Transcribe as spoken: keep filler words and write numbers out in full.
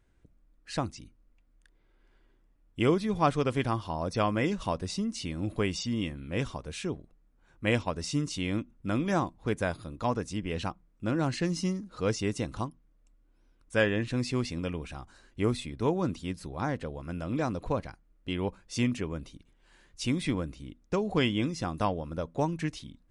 上集。有句话说得非常好，叫美好的心情会吸引美好的事物。美好的心情能量会在很高的级别上，能让身心和谐健康。在人生修行的路上，有许多问题阻碍着我们能量的扩展，比如心智问题、情绪问题，都会影响到我们的光之体，